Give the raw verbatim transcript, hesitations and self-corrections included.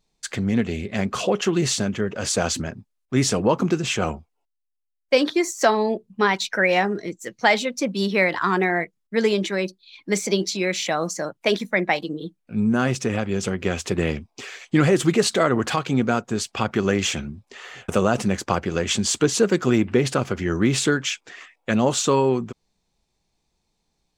community and culturally centered assessment. Lisa, welcome to the show. Thank you so much, Graham. It's a pleasure to be here, an honor. Really enjoyed listening to your show. So thank you for inviting me. Nice to have you as our guest today. You know, hey, as we get started, we're talking about this population, the Latinx population, specifically based off of your research and also the